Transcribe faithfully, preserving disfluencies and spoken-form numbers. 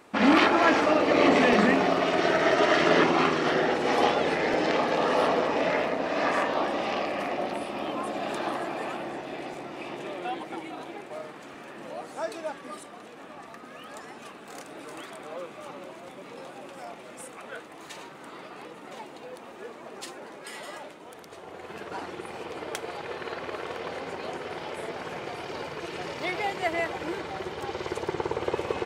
Gel gel gel.